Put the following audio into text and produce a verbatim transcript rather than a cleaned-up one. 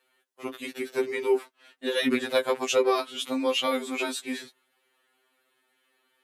krótkich tych terminów, jeżeli będzie taka potrzeba. Zresztą marszałek Złorzewski